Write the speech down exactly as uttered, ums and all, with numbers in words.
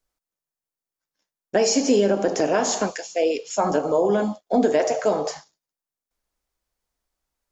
Wy site hjir op it terras fan kafee Fan der Molen oan de wetterkant.